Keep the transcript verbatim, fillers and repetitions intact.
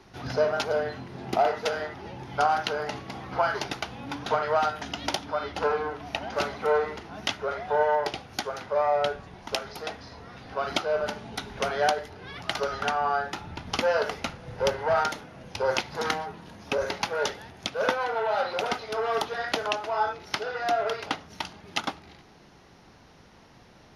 seventeen, eighteen, nineteen, twenty, twenty-one, twenty-two, twenty-three, twenty-four, twenty-five, twenty-six, twenty-seven, twenty-eight, twenty-nine, thirty, thirty-one, thirty-two, thirty-three. They're all the way. You're watching a world champion on one. See how he